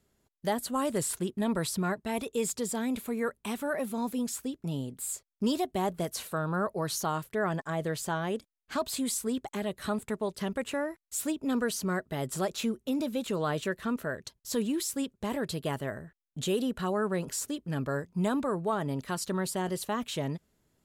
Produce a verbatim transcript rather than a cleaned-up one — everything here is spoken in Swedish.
That's why the Sleep Number Smart Bed is designed for your ever-evolving sleep needs. Need a bed that's firmer or softer on either side? Helps you sleep at a comfortable temperature? Sleep Number Smart Beds let you individualize your comfort, so you sleep better together. J D Power ranks Sleep Number number one in customer satisfaction